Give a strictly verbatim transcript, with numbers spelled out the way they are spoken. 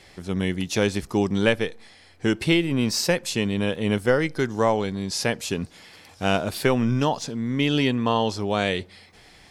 of the movie, Joseph Gordon-Levitt, who appeared in Inception in a in a very good role in Inception, uh, a film not a million miles away.